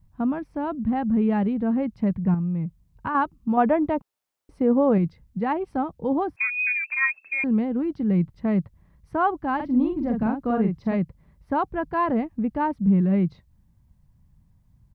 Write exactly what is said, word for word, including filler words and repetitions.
हमर सब भाय भैयारी रहैत छथि गाम में। आब मॉडर्न टेक्नोलॉजी सेहो अछि, जाहिसँ ओहो में रुचि लैत छथि। सब काज नीक जकाँ करैत छथि। सब प्रकारे विकास भेल अछि।